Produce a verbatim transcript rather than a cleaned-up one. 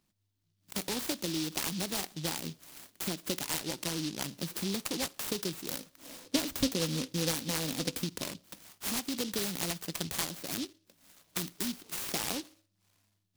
I also believe that another way to figure out what goal you want is to look at what triggers you. What is triggering you right now in other people? Have you been doing a lot of comparison? And if so,